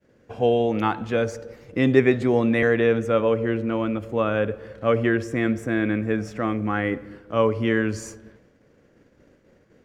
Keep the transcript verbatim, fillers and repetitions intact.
whole, not just individual narratives of, oh, here's Noah and the flood, oh, here's Samson and his strong might, oh, here's